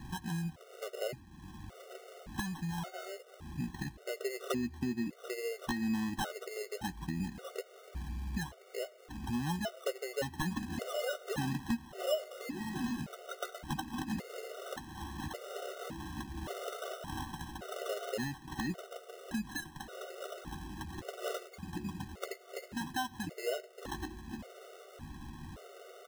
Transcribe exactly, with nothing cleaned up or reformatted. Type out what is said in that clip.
Uh-uh. Uh-huh. Okay. Can you see the remote? I've seen it. Yeah. Alright. Okay. Wonderful. Okay. That's it. That's awesome.